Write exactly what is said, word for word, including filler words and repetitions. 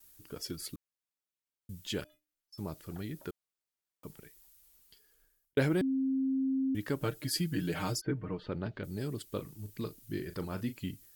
قصيدة جاء समात फरमाइए तब खबरें। रहबरे अमेरिका पर किसी भी लिहाज से भरोसा न करने और उस पर मुतलक बेएतमादी की